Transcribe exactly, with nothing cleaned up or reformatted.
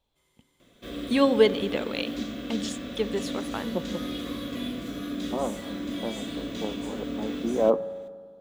You'll win either way. I just give this for fun. Oh, I see. Yep.